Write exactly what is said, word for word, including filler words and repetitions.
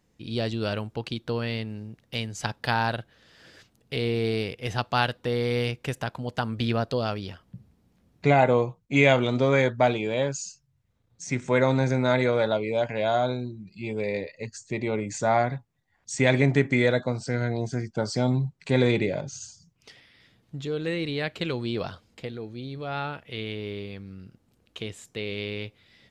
y ayudar un poquito en, en sacar eh, esa parte que está como tan viva todavía. Claro, y hablando de validez, si fuera un escenario de la vida real y de exteriorizar, si alguien te pidiera consejo en esa situación, ¿qué le dirías? Yo le diría que lo viva, que lo viva, em, que esté